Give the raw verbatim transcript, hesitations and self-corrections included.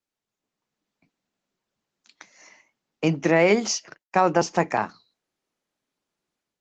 Entre ells cal destacar: